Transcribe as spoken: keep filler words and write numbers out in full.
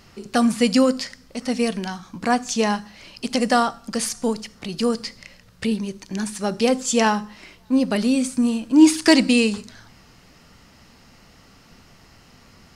Там взойдет, это верно, братья, и тогда Господь придет, примет нас в объятия, ни болезни, ни скорбей.